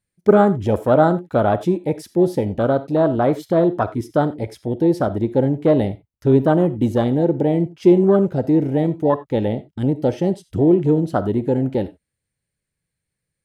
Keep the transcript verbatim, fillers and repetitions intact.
उपरांत जफरान कराची expo सेंटरांतल्या lifestyle Pakistan एक्स्पोंतय सादरीकरण केलें, थंय ताणें डिझायनर ब्रँड चेनवन खातीर रॅम्प वॉक केलें आनी तशेंच धोल घेवन सादरीकरण केलें.